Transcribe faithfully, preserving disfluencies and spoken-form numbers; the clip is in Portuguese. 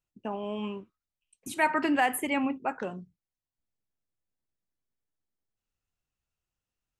Então, se tiver oportunidade, seria muito bacana.